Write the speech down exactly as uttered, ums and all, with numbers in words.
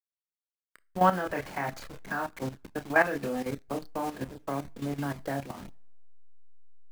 One other catch was canceled because weather delays postponed it across the midnight deadline.